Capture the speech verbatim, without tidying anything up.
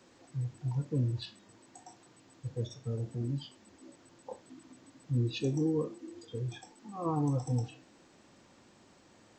Tá finish. Questa cosa finish. Finisce due. Ah, non la finisce.